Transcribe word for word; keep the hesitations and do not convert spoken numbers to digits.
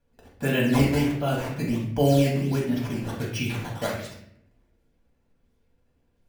that enable us to be bold witnesses for Jesus Christ.